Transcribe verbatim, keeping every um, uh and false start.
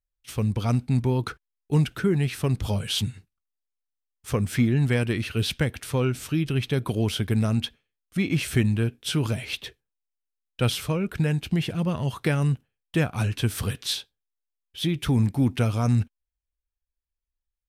von Brandenburg und König von Preußen. Von vielen werde ich respektvoll Friedrich der Große genannt, wie ich finde, zu Recht. Das Volk nennt mich aber auch gern der alte Fritz. Sie tun gut daran,